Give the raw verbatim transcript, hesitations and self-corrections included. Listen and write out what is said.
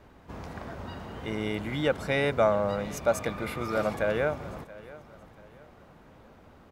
Et lui, après, ben, il se passe quelque chose à l'intérieur.